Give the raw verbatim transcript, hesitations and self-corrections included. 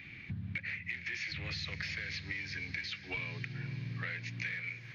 If this is what success means in this world, right, then